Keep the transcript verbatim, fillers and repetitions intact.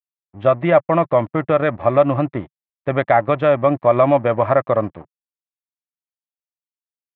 ଯଦି ଆପଣ କମ୍ପ୍ୟୁଟରରେ ଭଲ ନୁହନ୍ତି ତେବେ କାଗଜ ଏବଂ କଲମ ବ୍ୟବହାର କରନ୍ତୁ।